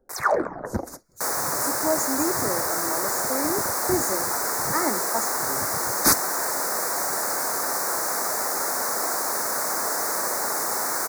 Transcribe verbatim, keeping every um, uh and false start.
It was later a monastery, prison, and hospital.